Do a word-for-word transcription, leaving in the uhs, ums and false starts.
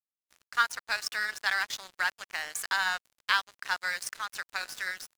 concert posters that are actual replicas of album covers, concert posters,